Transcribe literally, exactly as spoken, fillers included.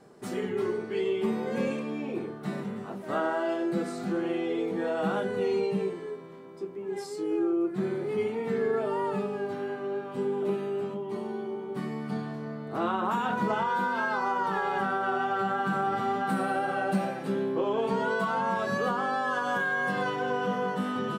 To be me, I find the strength I need to be a superhero. I fly, oh I fly.